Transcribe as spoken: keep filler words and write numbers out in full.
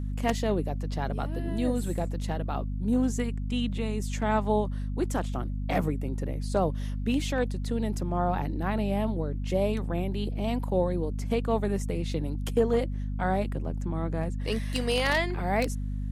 Kesha. We got to chat about yes. the news. We got to chat about music, D Js, travel. We touched on everything today. So be sure to tune in tomorrow at nine a.m. where Jay, Randy, and Corey will take over the station and kill it. All right. Good luck tomorrow, guys. Thank you, man. All right.